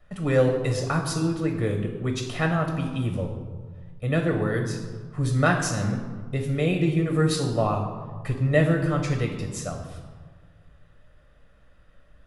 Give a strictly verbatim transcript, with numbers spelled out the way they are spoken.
That will is absolutely good, which cannot be evil. In other words, whose maxim, if made a universal law, could never contradict itself.